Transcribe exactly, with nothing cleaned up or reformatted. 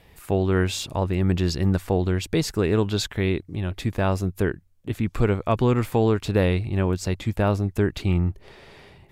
folders, all the images in the folders. Basically, it'll just create, you know, two thousand thirteen. If you put an uploaded folder today, you know, it would say two thousand thirteen.